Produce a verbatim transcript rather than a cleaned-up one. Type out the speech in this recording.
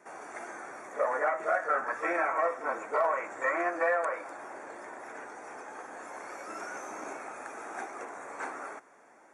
So we got Becker, Martina, Hostman, Zoe, Dan Daly.